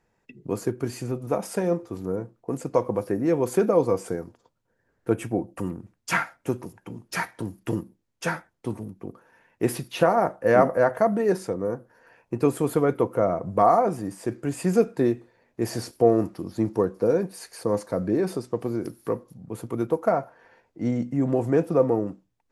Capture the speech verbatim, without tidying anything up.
Você precisa dos acentos, né? Quando você toca bateria, você dá os acentos. Então, tipo, tum, tchá, tum, tum, tum, tchá, tum, tum, tchá, tum, tum, tum. Esse tchá é a, é a cabeça, né? Então, se você vai tocar base, você precisa ter esses pontos importantes, que são as cabeças, para você poder tocar. E, e o movimento da mão